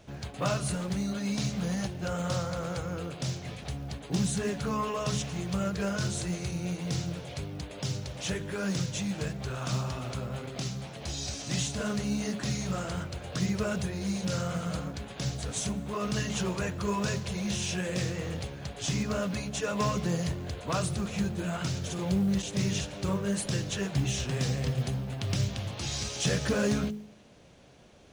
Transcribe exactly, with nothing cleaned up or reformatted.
Pásami metal, uz ekološki magazín, čekajući vetar. Ništa nije kriva, kriva drina, za suporne čovekove kiše, živa bića vode, vazduh jutra, što uništiš, to ne steče više. Čekaju